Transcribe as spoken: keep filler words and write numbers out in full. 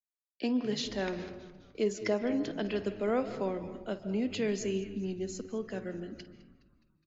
Englishtown is governed under the Borough form of New Jersey municipal government.